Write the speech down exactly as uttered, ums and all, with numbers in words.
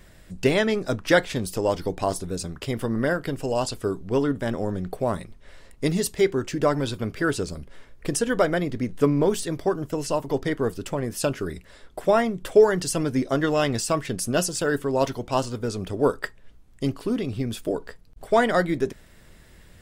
Damning objections to logical positivism came from American philosopher Willard Van Orman Quine. In his paper, Two Dogmas of Empiricism, considered by many to be the most important philosophical paper of the twentieth century, Quine tore into some of the underlying assumptions necessary for logical positivism to work, including Hume's fork. Quine argued that